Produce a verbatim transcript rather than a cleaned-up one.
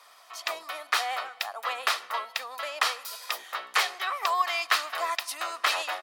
Take me there right away, won't you, baby? Tenderoni, you've got to be.